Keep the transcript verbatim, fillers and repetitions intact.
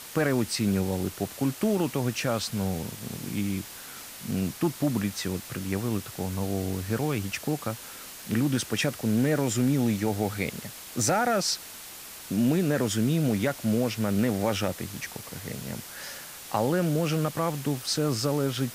переоцінювали поп-культуру тогочасну, і тут публіці от пред'явили такого нового героя Гічкока, і люди спочатку не розуміли його генія. Зараз ми не розуміємо, як можна не вважати Гічкока генієм. Але, може, направду, все залежить